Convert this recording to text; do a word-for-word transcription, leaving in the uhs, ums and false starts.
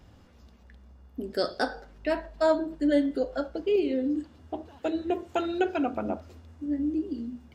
Go up, drop up, then go up again. Up and up and up and up and up. Indeed.